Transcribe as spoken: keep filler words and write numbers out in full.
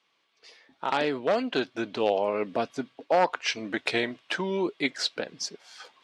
I wanted the doll, but the auction became too expensive.